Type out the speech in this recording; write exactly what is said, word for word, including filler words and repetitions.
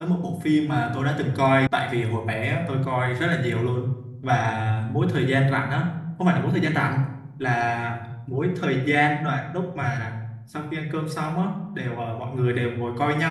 Có một bộ phim mà tôi đã từng coi, tại vì hồi bé tôi coi rất là nhiều luôn, và mỗi thời gian rảnh á, không phải là mỗi thời gian rảnh, là mỗi thời gian đoạn lúc mà sau khi ăn cơm xong á, đều ờ, mọi người đều ngồi coi nhau.